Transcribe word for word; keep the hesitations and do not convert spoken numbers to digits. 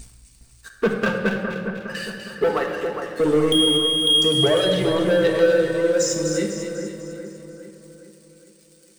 Pô, mas tem bola de ouro, é assim, né?